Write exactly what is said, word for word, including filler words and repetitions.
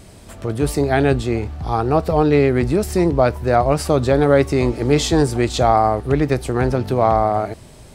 Producing energy are not only reducing, but they are also generating emissions which are really detrimental to our